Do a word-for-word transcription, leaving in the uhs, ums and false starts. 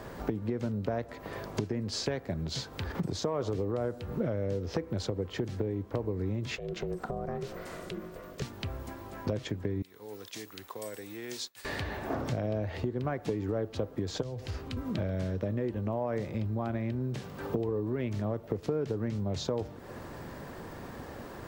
be given back within seconds. The size of the rope, uh, the thickness of it should be probably inch, inch and a quarter. That should be all that you'd require to use. Uh, you can make these ropes up yourself. Uh, they need an eye in one end or a ring. I prefer the ring myself.